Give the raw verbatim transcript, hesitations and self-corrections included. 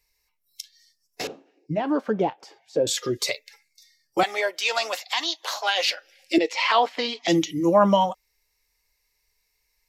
Never forget, says Screwtape, when we are dealing with any pleasure in its healthy and normal